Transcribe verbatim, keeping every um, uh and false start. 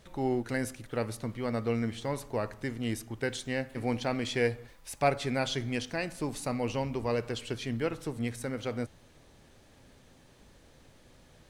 W klęski, która wystąpiła na Dolnym Śląsku, aktywnie i skutecznie włączamy się w wsparcie naszych mieszkańców, samorządów, ale też przedsiębiorców. Nie chcemy w żaden